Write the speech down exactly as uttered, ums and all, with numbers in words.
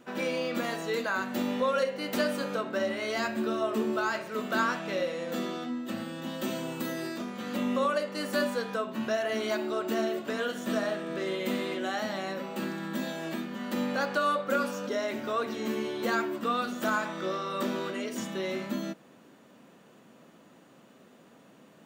Kým mezi na politice se to bere jako lupák s lupákem. Politice se to bere jako debil s debilem. Tato prostě chodí jako za komunisty.